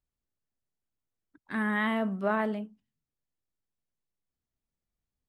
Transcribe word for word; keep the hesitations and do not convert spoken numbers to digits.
Ah, vale.